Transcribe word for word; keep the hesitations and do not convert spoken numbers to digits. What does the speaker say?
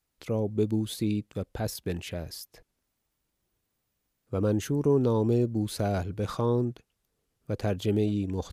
را ببوسید و پس بنشست و منشور و نامه بوسهل بخواند و ترجمه یی مختصر